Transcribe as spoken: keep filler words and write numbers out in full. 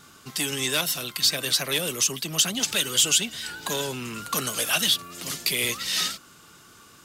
continuidad al que se ha desarrollado en los últimos años, pero eso sí, con, con novedades, porque